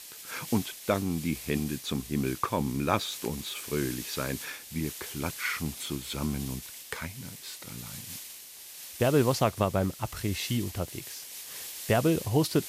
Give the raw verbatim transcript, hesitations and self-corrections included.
Und dann die Hände zum Himmel, komm, lasst uns fröhlich sein. Wir klatschen zusammen und keiner ist allein. Bärbel Wossack war beim Après-Ski unterwegs. Bärbel hostet